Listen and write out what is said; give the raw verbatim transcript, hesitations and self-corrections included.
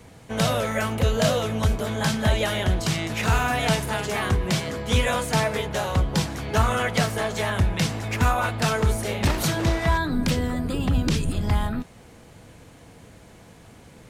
让个楼我都懒了样样去卡呀撒加米地上撒瑞的我当然叫撒加米卡瓦卡如谁